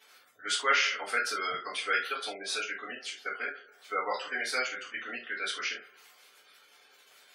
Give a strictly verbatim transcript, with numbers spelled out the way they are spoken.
Le squash, en fait, euh, quand tu vas écrire ton message de commit juste après, tu vas avoir tous les messages de tous les commits que tu as squashés.